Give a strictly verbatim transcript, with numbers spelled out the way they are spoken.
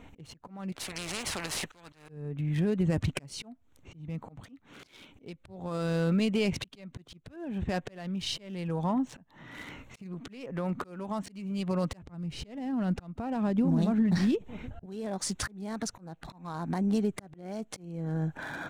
et c'est comment l'utiliser sur le support de, du jeu, des applications, si j'ai bien compris. Et pour euh, m'aider à expliquer un petit peu, je fais appel à Michel et Laurence, s'il vous plaît. Donc euh, Laurence est désignée volontaire par Michel, hein, on l'entend pas à la radio, oui. Moi je le dis. Oui, alors c'est très bien parce qu'on apprend à manier les tablettes et euh,